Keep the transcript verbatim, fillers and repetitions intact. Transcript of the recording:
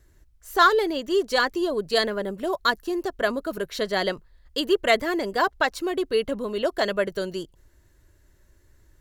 సాల్ అనేది జాతీయ ఉద్యానవనంలో అత్యంత ప్రముఖ వృక్షజాలం, ఇది ప్రధానంగా పచ్మడీ పీఠభూమిలో కనబడుతుంది.